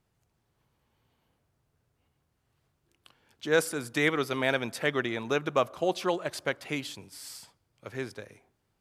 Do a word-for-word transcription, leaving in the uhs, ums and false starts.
Just as David was a man of integrity and lived above cultural expectations of his day,